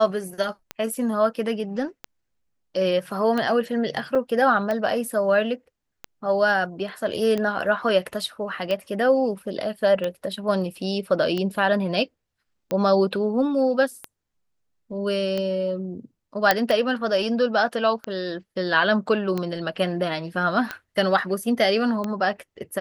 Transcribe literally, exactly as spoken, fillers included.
اه بالظبط، تحسي ان هو كده جدا. آه، فهو من اول فيلم لاخره كده وعمال بقى يصور لك هو بيحصل ايه، إن راحوا يكتشفوا حاجات كده وفي الاخر اكتشفوا ان في فضائيين فعلا هناك وموتوهم وبس. و... وبعدين تقريبا الفضائيين دول بقى طلعوا في ال- في العالم كله من المكان ده، يعني فاهمة كانوا محبوسين تقريبا وهم بقى